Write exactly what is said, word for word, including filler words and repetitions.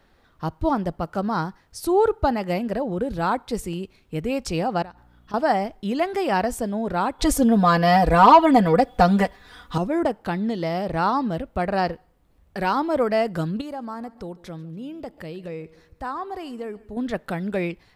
அப்போ அந்த பக்கமா சூர்பனகைங்கிற ஒரு ராட்சசி எதேச்சையா வரா. அவ இலங்கை அரசனும் ராட்சசனுமான ராவணனோட தங்க. அவளோட கண்ணுல ராமர் படுறாரு. ராமரோட கம்பீரமான தோற்றம், நீண்ட கைகள், தாமரை இதழ் போன்ற கண்கள்,